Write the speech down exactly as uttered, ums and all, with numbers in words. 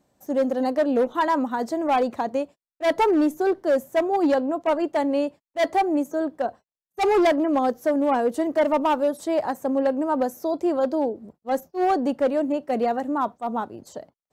સુરેન્દ્રનગર લોહાણા મહાજનવાડી ખાતે પ્રથમ નિઃશુલ્ક સમૂહ યજ્ઞોપવિત અને પ્રથમ નિઃશુલ્ક સમૂહ લગ્ન મહોત્સવનું આયોજન કરવામાં આવ્યું છે। આ સમૂહ લગ્નમાં બસો થી વધુ વસ્તુઓ દીકરીઓને કરિયાવરમાં આપવામાં આવી છે।